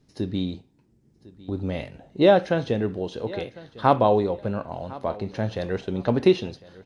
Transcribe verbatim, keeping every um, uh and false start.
to be with men. Yeah, transgender bullshit. Okay, how about we open our own fucking transgender swimming competitions?